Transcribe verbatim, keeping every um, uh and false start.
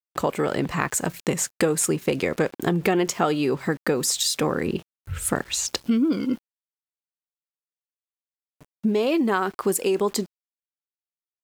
cultural impacts of this ghostly figure, but I'm gonna tell you her ghost story first. Mm-hmm. Mae Nak was able to